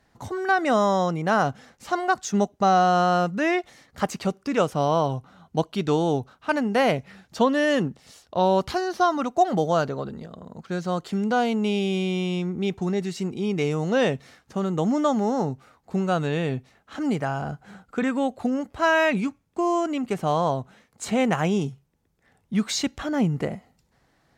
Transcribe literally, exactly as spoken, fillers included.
컵라면이나 삼각주먹밥을 같이 곁들여서 먹기도 하는데 저는 어, 탄수화물을 꼭 먹어야 되거든요. 그래서 김다희님이 보내주신 이 내용을 저는 너무너무 공감을 합니다. 그리고 공팔육구님께서 제 나이 육십일인데